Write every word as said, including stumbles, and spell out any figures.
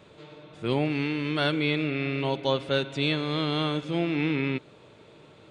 ثم من نطفة ثم